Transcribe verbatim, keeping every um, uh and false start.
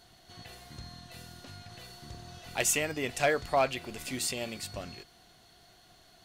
I sanded the entire project with a few sanding sponges.